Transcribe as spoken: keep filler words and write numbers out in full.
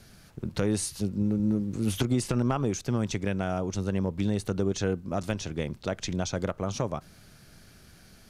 To jest, z drugiej strony mamy już w tym momencie grę na urządzenie mobilne, jest to The Witcher Adventure Game, tak? Czyli nasza gra planszowa.